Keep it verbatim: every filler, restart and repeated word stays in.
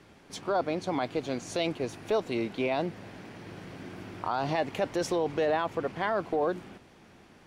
Scrubbing, so my kitchen sink is filthy again. I had to cut this little bit out for the power cord.